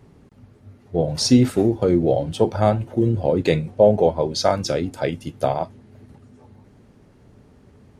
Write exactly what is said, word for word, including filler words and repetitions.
黃師傅去黃竹坑觀海徑幫個後生仔睇跌打